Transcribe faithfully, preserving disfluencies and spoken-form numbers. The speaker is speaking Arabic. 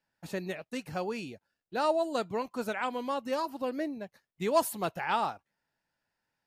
عشان نعطيك هويه. لا والله برونكوز العام الماضي افضل منك، دي وصمه عار.